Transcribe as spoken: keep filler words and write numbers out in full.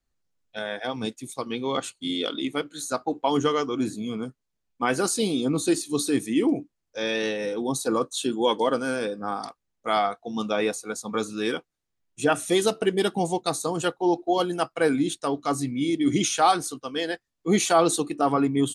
É, realmente o Flamengo eu acho que ali vai precisar poupar um jogadorzinho, né? Mas assim, eu não sei se você viu, é, o Ancelotti chegou agora, né, na, para comandar aí a seleção brasileira. Já fez a primeira convocação, já colocou ali na pré-lista o Casimiro e o Richarlison também, né? O Richarlison que estava ali meio